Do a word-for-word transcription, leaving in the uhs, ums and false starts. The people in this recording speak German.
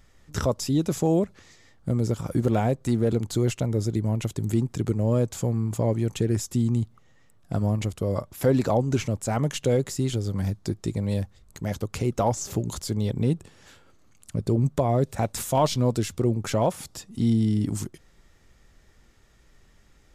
kann ziehen davor, wenn man sich überlegt, in welchem Zustand also die Mannschaft im Winter übernommen hat von Fabio Celestini. Eine Mannschaft, die völlig anders noch zusammengestellt war. Also man hat dort irgendwie gemerkt, okay, das funktioniert nicht. Man hat umgebaut, hat fast noch den Sprung geschafft. In, auf